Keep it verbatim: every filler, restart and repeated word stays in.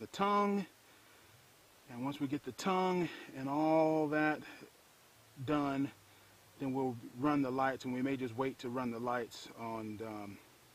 the tongue. And once we get the tongue and all that done, then we'll run the lights, and we may just wait to run the lights on um,